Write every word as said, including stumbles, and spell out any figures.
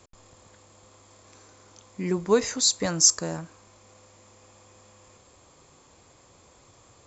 любовь успенская